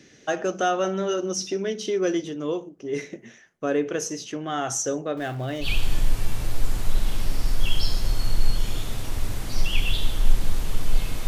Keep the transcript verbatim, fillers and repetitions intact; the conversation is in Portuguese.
Ah, que eu tava no, nos filmes antigos ali de novo, que parei para assistir uma ação com a minha mãe.